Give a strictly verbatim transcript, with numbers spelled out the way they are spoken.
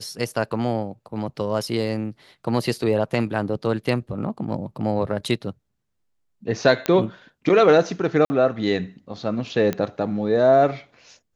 s- está como, como todo así en, como si estuviera temblando todo el tiempo, ¿no? Como, como borrachito. Exacto. Mm. Yo la verdad sí prefiero hablar bien. O sea, no sé, tartamudear.